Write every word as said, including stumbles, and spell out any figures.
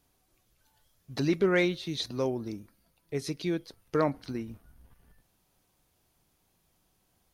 Deliberate slowly, execute promptly.